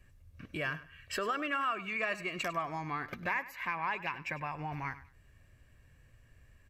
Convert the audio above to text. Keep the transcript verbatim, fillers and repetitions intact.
Yeah. So let me know how you guys get in trouble at Walmart. That's how I got in trouble at Walmart.